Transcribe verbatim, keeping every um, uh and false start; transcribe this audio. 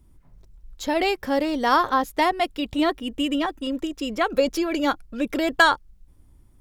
छड़े खरे लाह् आस्तै में कट्ठियां कीती दियां कीमती चीजां बेची ओड़ियां। विक्रेता